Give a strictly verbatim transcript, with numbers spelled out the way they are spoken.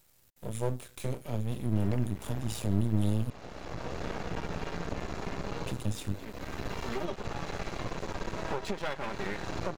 Vodcke avait une longue tradition minière. Application.